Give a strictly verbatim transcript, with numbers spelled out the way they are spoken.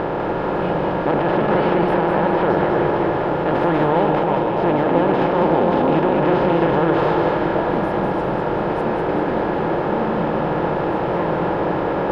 But just appreciate the answer. And for your own faults and your own struggles, you don't just need a verse.